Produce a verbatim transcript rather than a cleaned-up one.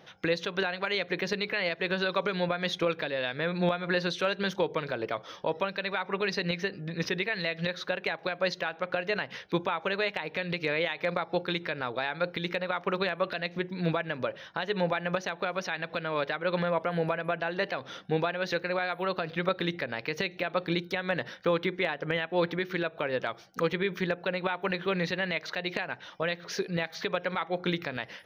Play store पर जाने के बाद एप्लीकेशन निकला है, एप्लीकेशन को अपने मोबाइल में इंस्टॉल कर ले रहा है। मैं मोबाइल में प्ले स्टोर इंस्टॉल है तो मैं इसको ओपन कर लेता हूँ। ओपन करने के बाद आप लोग को नीचे नीचे दिखा नेक्स्ट नेक्स्ट करके आपको यहाँ पर स्टार्ट पर कर देना है। तो ऊपर आपको एक आइकन दिखेगा, ये आइकन पर आपको क्लिक करना होगा। यहाँ पर क्लिक करने के बाद आप लोग को यहाँ पर कनेक्ट विद मोबाइल नंबर, हाँ से मोबाइल नंबर से आपको यहाँ पर साइन अप करना होगा। आप लोग को मैं अपना मोबाइल नंबर डाल देता हूँ। मोबाइल नंबर सेलेक्ट करने के बाद आप लोग को कंटिन्यू पर क्लिक करना है। कैसे यहाँ पर क्लिक किया मैंने तो ओटीपी आया, तो मैं यहाँ पर ओटीपी फिलअप कर देता हूँ। ओटीपी फिलअप करने के बाद आपको नीचे ना नेक्स्ट का दिखा ना, और नेक्स्ट नेक्स्ट के बटन में आपको क्लिक करना है।